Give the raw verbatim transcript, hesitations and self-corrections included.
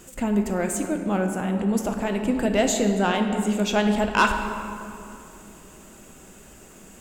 kein Victoria's Secret Model sein. Du musst auch keine Kim Kardashian sein, die sich wahrscheinlich hat acht